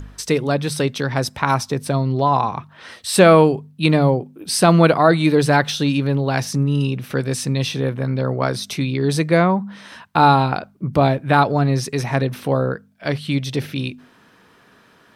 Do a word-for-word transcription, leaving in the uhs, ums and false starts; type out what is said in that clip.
state legislature has passed its own law. So, you know, some would argue there's actually even less need for this initiative than there was two years ago. Uh, but that one is is headed for a huge defeat.